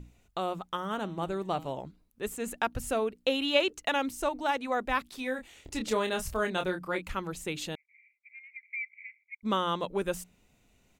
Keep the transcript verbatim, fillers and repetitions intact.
of On a Mother Level. This is episode eighty-eight, and I'm so glad you are back here to join us for another great conversation. Mom with a